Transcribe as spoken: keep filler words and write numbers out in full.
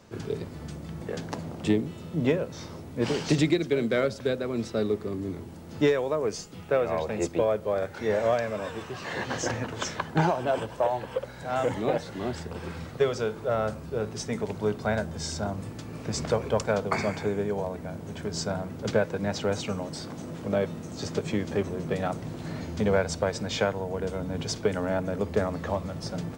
Yeah. Jim? Yes, it is. Did you get a bit embarrassed about that one and say, look, I'm, you know... Yeah, well, that was that was actually inspired by a... Yeah, I am an old hippie. Sandals. Oh, another thong. Um, nice, nice. There was a uh, uh, this thing called The Blue Planet, this um, this doc doco that was on T V a while ago, which was um, about the NASA astronauts, when they just a few people who've been up into outer space in the shuttle or whatever, and they've just been around. They look down on the continents and